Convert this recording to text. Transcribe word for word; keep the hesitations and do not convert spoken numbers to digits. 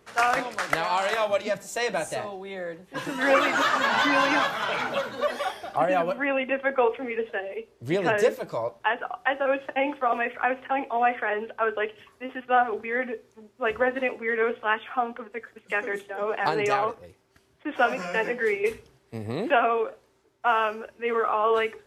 Doug. Oh now, Ariel, what do you have to say about so that? So weird. This is really, really, Ariel, what? really difficult for me to say. Really difficult? As as I was saying for all my, I was telling all my friends, I was like, this is the weird, like resident weirdo slash hunk of the Chris Gethard show, and they all, to some extent, agreed. Mm-hmm. So, um, they were all like